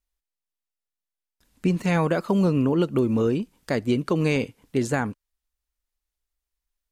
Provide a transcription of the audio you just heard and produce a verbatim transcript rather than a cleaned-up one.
Pintel đã không ngừng nỗ lực đổi mới, cải tiến công nghệ để giảm